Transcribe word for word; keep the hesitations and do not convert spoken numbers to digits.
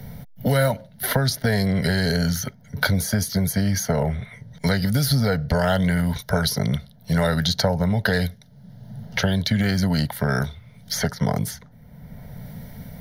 Well, first thing is consistency. So, like, if this was a brand new person, you know, I would just tell them, okay, train two days a week for six months.